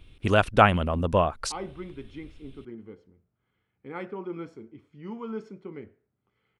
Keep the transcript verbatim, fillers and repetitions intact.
He left Diamond on the box. I bring the jinx into the investment. And I told him, listen, if you will listen to me,